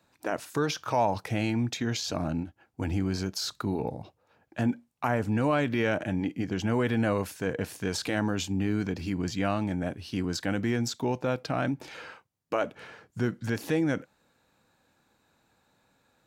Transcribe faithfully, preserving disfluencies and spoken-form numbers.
That first call came to your son when he was at school. And I have no idea, and there's no way to know if the if the scammers knew that he was young and that he was going to be in school at that time. But the the thing that